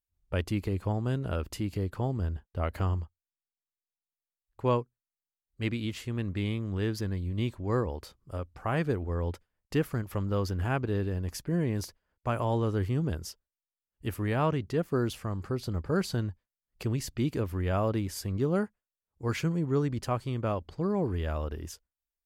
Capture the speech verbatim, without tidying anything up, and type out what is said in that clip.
by T K Coleman of T K Coleman dot com. Quote, maybe each human being lives in a unique world, a private world different from those inhabited and experienced by all other humans. If reality differs from person to person, can we speak of reality singular? Or shouldn't we really be talking about plural realities?